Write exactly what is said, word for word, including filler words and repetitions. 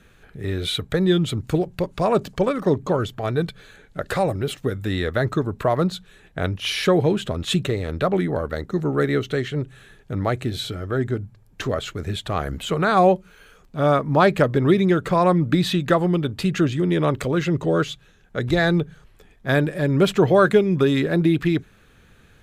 his opinions and pol- polit- political correspondent, a columnist with the uh, Vancouver Province, and show host on C K N W, our Vancouver radio station. And Mike is uh, very good to us with his time. So now, uh, Mike, I've been reading your column, B C Government and Teachers Union on Collision Course, again. And, and Mister Horgan, the N D P